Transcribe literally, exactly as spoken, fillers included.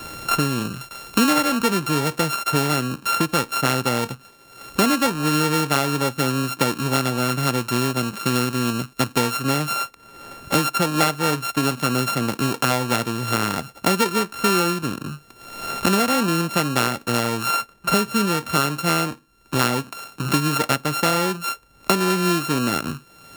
Hmm. You know what I'm going to do with this too? I'm super excited. One of the really valuable things that you want to learn how to do when creating a business is to leverage the information that you already have or that you're creating. And what I mean from that is taking your content, like these episodes, and reusing them.